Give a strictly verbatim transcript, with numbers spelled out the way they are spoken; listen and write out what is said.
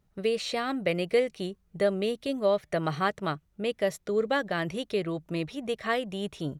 वे श्याम बेनेगल की 'the making of the महात्मा' में कस्तूरबा गांधी के रूप में भी दिखाई दी थीं।